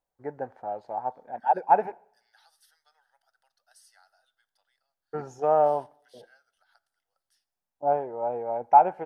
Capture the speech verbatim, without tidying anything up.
جدا. فصراحة يعني عارف عارف حاطط فيلم بانر الرابعه دي برضو قاسي على قلبي بطريقه بالظبط. مش قادر لحد دلوقتي. ايوه ايوه، انت عارف